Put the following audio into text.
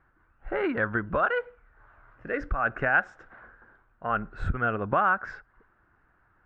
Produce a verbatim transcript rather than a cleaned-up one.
Hey everybody! Today's podcast on Swim Out of the Box